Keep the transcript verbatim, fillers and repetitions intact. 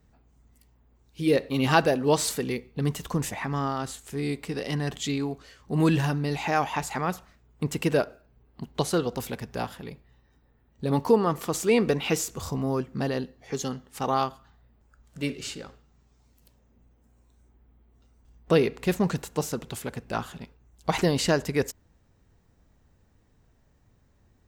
هي يعني هذا الوصف اللي لما انت تكون في حماس في كذا انرجي وملهم من الحياة وحاس حماس، انت كذا متصل بطفلك الداخلي. لما نكون منفصلين بنحس بخمول، ملل، حزن، فراغ، دي الاشياء. طيب كيف ممكن تتصل بطفلك الداخلي؟ واحدة من الاشياء اللي تقدر